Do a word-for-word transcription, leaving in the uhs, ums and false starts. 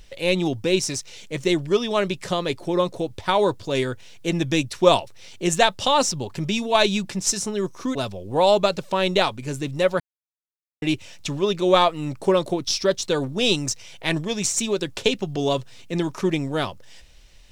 annual basis if they really want to become a quote-unquote power player in the Big twelve. Is that possible? Can B Y U consistently recruit level? We're all about to find out because they've never to really go out and quote-unquote stretch their wings and really see what they're capable of in the recruiting realm.